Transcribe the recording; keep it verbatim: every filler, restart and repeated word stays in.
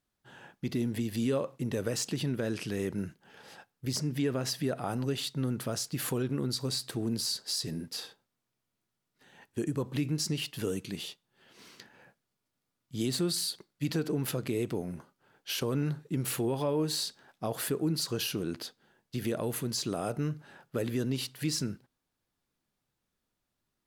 mit dem, wie wir in der westlichen Welt leben, wissen wir, was wir anrichten und was die Folgen unseres Tuns sind. Wir überblicken es nicht wirklich. Jesus bittet um Vergebung, schon im Voraus auch für unsere Schuld, die wir auf uns laden, weil wir nicht wissen,